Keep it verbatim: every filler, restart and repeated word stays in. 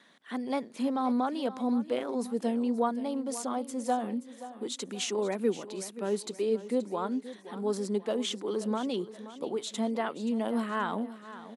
and lent him our money upon bills with only one name besides his own, which to be sure everybody supposed to be a good one, and was as negotiable as money, but which turned out you know how.